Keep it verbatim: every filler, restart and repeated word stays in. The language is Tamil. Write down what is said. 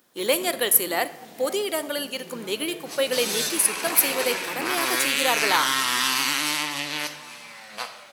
இளைஞர்கள் சிலர் பொது இடங்களில் இருக்கும் நெகிழி குப்பைகளை நீக்கி சுத்தம் செய்வதை கடமையாக செய்கிறார்களா?